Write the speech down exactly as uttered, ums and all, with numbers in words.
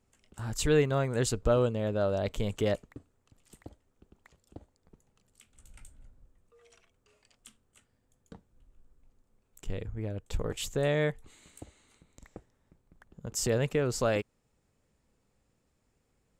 Uh, it's really annoying that there's a bow in there, though, that I can't get. Okay, we got a torch there. Let's see, I think it was like